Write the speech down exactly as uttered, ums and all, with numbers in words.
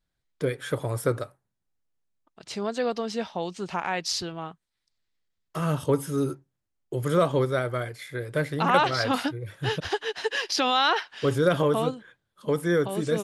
对，是黄色的。请问这个东西猴子它爱吃吗？啊，猴子，我不知道猴子爱不爱吃，但是应该不啊，什么 爱吃。什么？我觉得猴子猴子猴子也有自己的，猴子